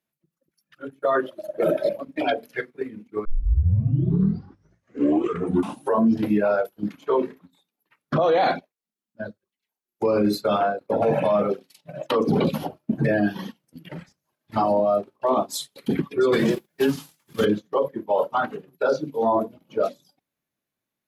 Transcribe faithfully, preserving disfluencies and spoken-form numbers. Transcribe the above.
No charges, but one thing I particularly enjoyed from the, uh, from the children's. Oh, yeah. That was uh, the whole thought of focus and how uh, the cross really is the greatest trophy of all time, but it doesn't belong to just